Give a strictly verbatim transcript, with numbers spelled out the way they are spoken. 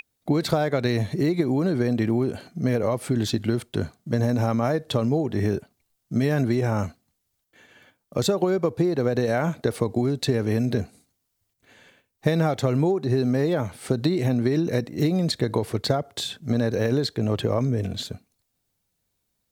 Gud trækker det ikke unødvendigt ud med at opfylde sit løfte, men han har meget tålmodighed, mere end vi har. Og så røber Peter, hvad det er, der får Gud til at vente. Han har tålmodighed med jer, fordi han vil, at ingen skal gå fortabt, men at alle skal nå til omvendelse.